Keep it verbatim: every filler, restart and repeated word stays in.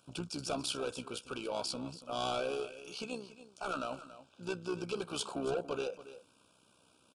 Duke the Dumpster, I think, was pretty awesome. Uh, he didn't, I don't know. The, the, the gimmick was cool, but it,